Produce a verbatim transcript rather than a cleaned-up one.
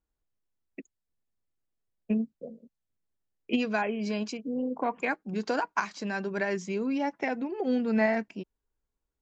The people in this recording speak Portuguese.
Então, e vai gente de qualquer, de toda parte, né, do Brasil e até do mundo, né? Que